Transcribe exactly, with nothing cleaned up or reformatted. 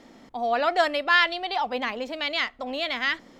โอ้โหแล้วเดินในบ้านนี่ไม่ได้ออกไปไหนเลยใช่ไหมเนี่ยตรงนี้เนี่ยฮะ